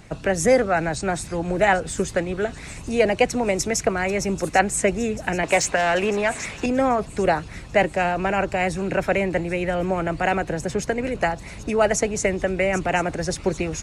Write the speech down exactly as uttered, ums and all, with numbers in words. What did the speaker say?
preserven el nostre model sostenible i en aquests moments més que mai és important seguir en aquesta línia i no aturar, perquè Menorca és un referent a nivell del món en paràmetres de sostenibilitat i ho ha de seguir sent també en paràmetres esportius.